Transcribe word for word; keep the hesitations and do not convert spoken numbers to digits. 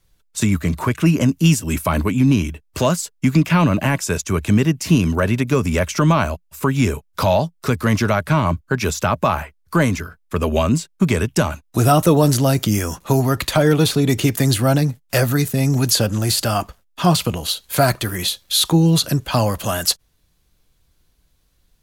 so you can quickly and easily find what you need. Plus, you can count on access to a committed team ready to go the extra mile for you. Call, click Grainger dot com, or just stop by. Grainger, for the ones who get it done. Without the ones like you, who work tirelessly to keep things running, everything would suddenly stop. Hospitals, factories, schools, and power plants.